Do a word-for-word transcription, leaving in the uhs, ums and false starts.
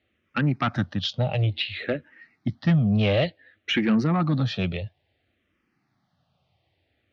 ani patetyczne, ani ciche i tym nie przywiązała go do siebie.